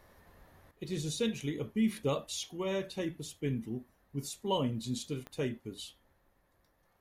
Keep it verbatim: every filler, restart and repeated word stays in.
It is essentially a beefed-up square taper spindle with splines instead of tapers.